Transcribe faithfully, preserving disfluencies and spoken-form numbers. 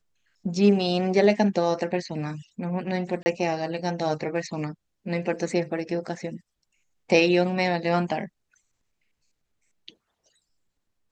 Jimin ya le cantó a otra persona. No, no importa qué haga, le cantó a otra persona. No importa si es por equivocación. Taeyong me va a levantar.